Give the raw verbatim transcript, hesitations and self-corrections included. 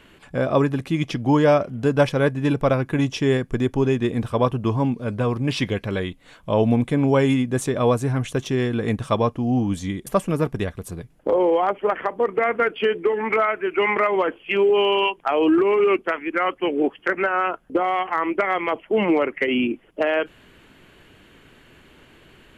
اوریدل کیږي چې ګویا د شرایط د لپاره کړی چې په دې پوده د انتخاباتو دوهم دور نشي ګټلای او ممکن وای د سي اوازې هم شته چې له انتخاباتو ووزي. تاسو نظر په دې اړه څه دی؟ او اصله خبر دا ده چې دومره د دومره وسیو او لویو تغییراتو غوښتنه دا همدغه مفهوم ورکوي.